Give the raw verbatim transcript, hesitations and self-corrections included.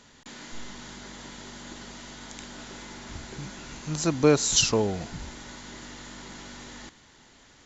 зе бест шоу.